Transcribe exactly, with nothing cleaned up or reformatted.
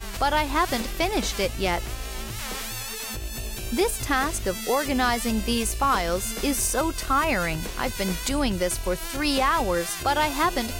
but I haven't finished it yet. This task of organizing these files is so tiring. I've been doing this for three hours, but I haven't